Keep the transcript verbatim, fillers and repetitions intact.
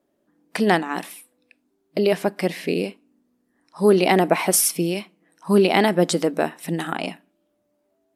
كلنا نعرف اللي أفكر فيه هو اللي أنا بحس فيه، هو اللي أنا بجذبه في النهاية.